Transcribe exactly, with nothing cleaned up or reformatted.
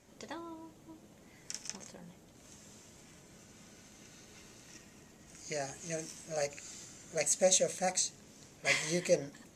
Ta-da! I'll turn it. Yeah, you know, like like special effects, like you can